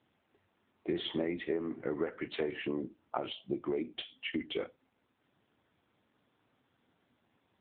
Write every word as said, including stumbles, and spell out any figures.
This made him a reputation as the great tutor.